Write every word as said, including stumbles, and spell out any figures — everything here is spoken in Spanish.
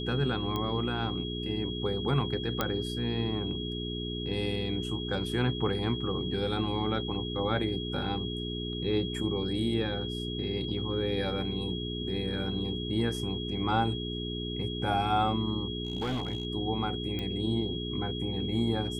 de la nueva ola, que, pues bueno, ¿qué te parece en sus canciones? Por ejemplo, yo de la nueva ola conozco a varios, está eh, Churo Díaz, eh, hijo de Adaniel, de Daniel Díaz, si no estoy mal, está, mm, bueno, estuvo Martín, Elí- Martín Elías,